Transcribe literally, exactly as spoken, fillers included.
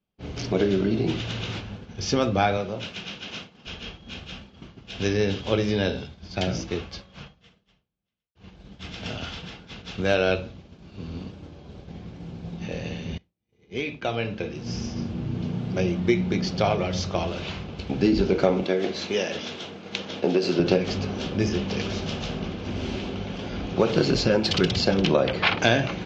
What are you reading? Srimad Bhagavatam. This is original Sanskrit. Uh, there are um, uh, eight commentaries by big, big stalwart scholars. These are the commentaries? Yes. And this is the text? This is the text. What does the Sanskrit sound like? Eh?